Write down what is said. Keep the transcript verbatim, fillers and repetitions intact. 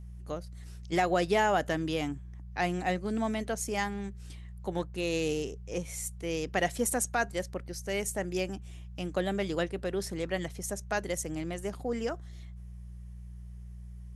La guayaba también. En algún momento hacían como que este para fiestas patrias, porque ustedes también en Colombia, al igual que Perú, celebran las fiestas patrias en el mes de julio.